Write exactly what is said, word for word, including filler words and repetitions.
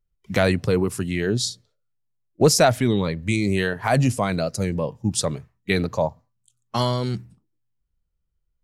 guy you played with for years. What's that feeling like being here? How did you find out? Tell me about Hoop Summit, getting the call. Um,